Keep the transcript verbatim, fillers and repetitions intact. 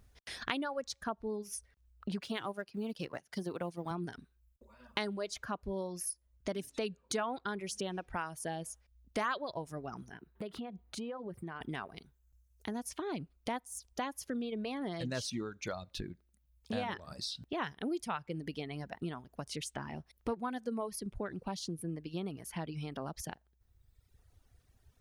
I know which couples you can't over communicate with because it would overwhelm them. Wow. And which couples that if they don't understand the process, that will overwhelm them. They can't deal with not knowing. And that's fine. That's that's for me to manage. And that's your job to analyze. Yeah. yeah. And we talk in the beginning about, you know, like, what's your style? But one of the most important questions in the beginning is, how do you handle upset?